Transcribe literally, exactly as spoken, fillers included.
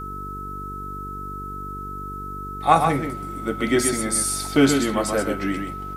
I think the biggest thing is, firstly, you must have a dream.